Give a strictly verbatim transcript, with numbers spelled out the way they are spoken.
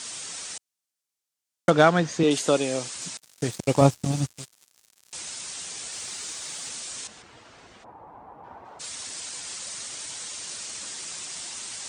jogar, mas se a história... Se a história quase toda...